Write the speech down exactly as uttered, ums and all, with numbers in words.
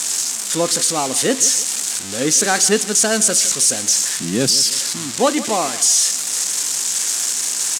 Klokslag hit. Luisteraarshit met zesenzestig procent. Yes. Body Parts.